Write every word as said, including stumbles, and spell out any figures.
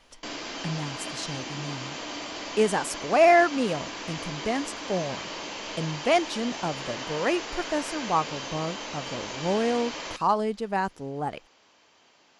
announced the Shaggy Man, is a square meal in condensed form, invention of the great Professor Wogglebug of the Royal College of Athletics.